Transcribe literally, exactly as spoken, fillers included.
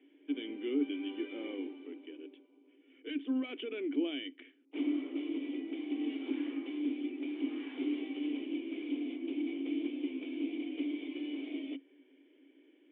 Anything good in the... Oh, forget it. It's Ratchet and Clank.